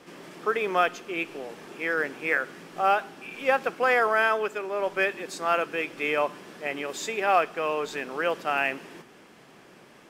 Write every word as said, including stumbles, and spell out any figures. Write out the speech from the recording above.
pretty much equal here and here. Uh, you have to play around with it a little bit. It's not a big deal, and you'll see how it goes in real time.